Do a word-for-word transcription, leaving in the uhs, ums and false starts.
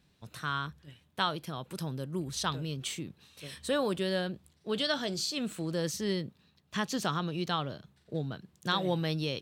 他到一条不同的路上面去。所以我觉得我觉得很幸福的是他至少他们遇到了我们，然后我们也